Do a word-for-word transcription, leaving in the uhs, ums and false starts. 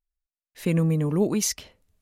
Fænomenologisk.